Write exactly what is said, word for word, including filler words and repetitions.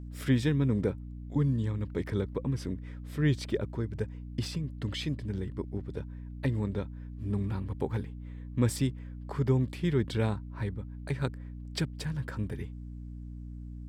Freezer ꯃꯅꯨꯡꯗ ꯎꯟ ꯌꯥꯝꯅ ꯄꯩꯈꯠꯂꯛꯄ ꯑꯃꯁꯨꯡ ꯐ꯭ꯔꯤꯖꯀꯤ ꯑꯀꯣꯏꯕꯗ ꯏꯁꯤꯡ ꯇꯨꯡꯁꯤꯟꯗꯨꯅ ꯂꯩꯕ ꯎꯕꯗ ꯑꯩꯉꯣꯟꯗ ꯅꯨꯡꯅꯥꯡꯕ ꯄꯣꯛꯍꯜꯂꯤ; ꯃꯁꯤ ꯈꯨꯗꯣꯡꯊꯤꯔꯣꯏꯗ꯭ꯔꯥ ꯍꯥꯏꯕ ꯑꯩꯍꯥꯛ ꯆꯞ ꯆꯥꯅ ꯈꯪꯗꯔꯦ ꯫